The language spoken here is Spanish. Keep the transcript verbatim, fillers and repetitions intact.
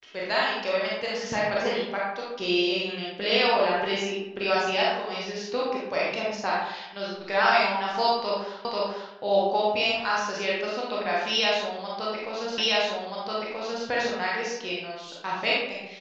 ¿verdad? En que obviamente no se sabe cuál es el impacto que en el empleo o la presi- privacidad, como dices tú, que puede que hasta nos graben una foto, foto o copien hasta ciertas fotografías o un montón de cosas, vías o un montón de cosas personales que nos afecten.